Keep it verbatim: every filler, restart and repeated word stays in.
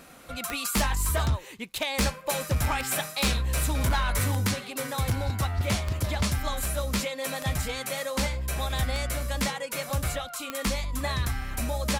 비쌌어 You can't afford the price I am Too loud, too big이면 너의 문 밖에 Your flow so genuine 난 제대로 해 뻔한 애들과 다르게 번쩍 튀는 애 나 못